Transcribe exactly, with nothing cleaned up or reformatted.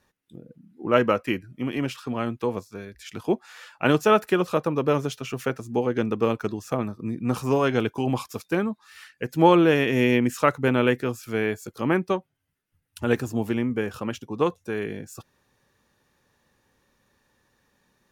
אולי בעתיד, אם, אם יש לכם רעיון טוב אז uh, תשלחו. אני רוצה להתקיל אותך, אתה מדבר על זה שאתה שופט, אז בוא רגע נדבר על כדורסל, נחזור רגע לקור מחצבתנו. אתמול uh, משחק בין הלייקרס וסקרמנטו, הלייקרס מובילים בחמש נקודות, uh,